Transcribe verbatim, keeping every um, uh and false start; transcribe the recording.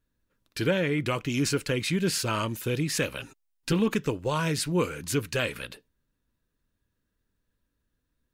Today, Doctor Yusuf takes you to Psalm thirty-seven to look at the wise words of David.